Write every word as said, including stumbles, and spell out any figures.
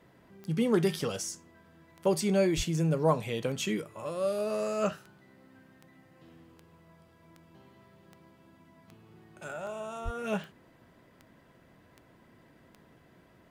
You're being ridiculous. Volta, you know she's in the wrong here, don't you? Uh... Uh...